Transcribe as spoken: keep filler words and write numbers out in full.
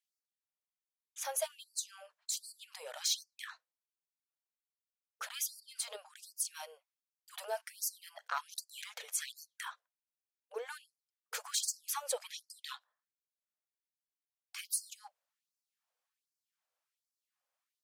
선생님 중 주님도 여럿이 있다. 그래서 있는지는 모르겠지만 고등학교에서는 아무도 예를 들 자는 있다. 물론 그것이 정상적인 학교다. 대체로